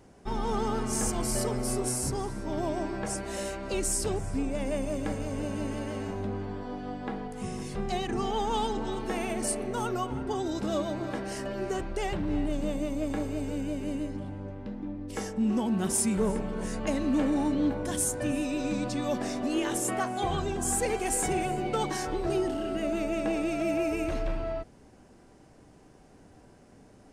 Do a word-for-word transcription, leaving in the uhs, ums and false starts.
Son sus ojos y su piel. Herodes no lo pudo detener. No nació en un castillo y hasta hoy sigue siendo mi rey.